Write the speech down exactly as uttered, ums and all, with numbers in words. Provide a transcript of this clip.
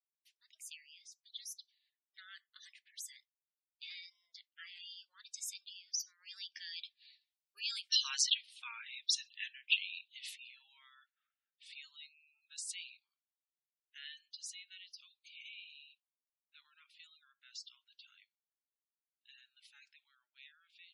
nothing serious, but just not one hundred percent. And I wanted to send you some really good, really positive vibes and energy if you're feeling the same. And to say that it's okay that we're not feeling our best all the time. And the fact that we're aware of it